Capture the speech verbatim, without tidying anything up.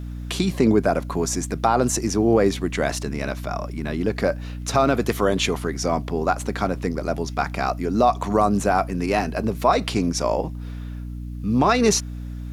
Key thing with that, of course, is the balance is always redressed in the N F L. You know, you look at turnover differential, for example, that's the kind of thing that levels back out. Your luck runs out in the end. And the Vikings are minus